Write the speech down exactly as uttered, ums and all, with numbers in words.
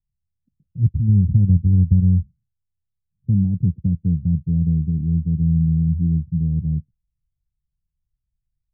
it to me has held up a little better from my perspective. My brother is eight years older than me, and he was more like